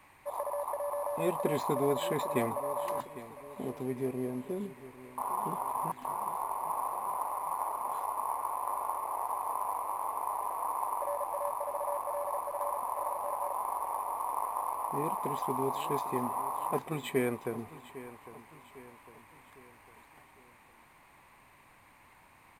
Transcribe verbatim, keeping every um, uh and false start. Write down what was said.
эр триста двадцать шесть эм. Вот выдергиваем антенну. эр триста двадцать шесть эм. Отключаю антенну.